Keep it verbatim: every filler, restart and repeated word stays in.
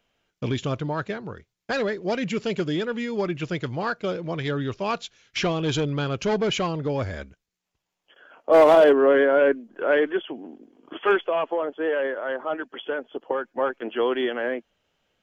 At least not to Mark Emery. Anyway, what did you think of the interview? What did you think of Mark? I want to hear your thoughts. Sean is in Manitoba. Sean, go ahead. Oh, hi, Roy. I, I just, first off, I want to say I, I one hundred percent support Mark and Jody, and I think